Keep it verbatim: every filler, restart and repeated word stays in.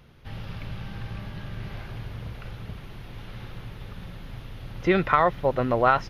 It's even powerful than the last